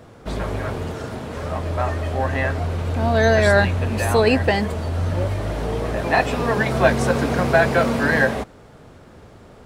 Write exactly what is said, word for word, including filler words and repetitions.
So kind of talk about beforehand. Oh, there they are. Sleeping. sleeping. That natural reflex lets them come back up for air.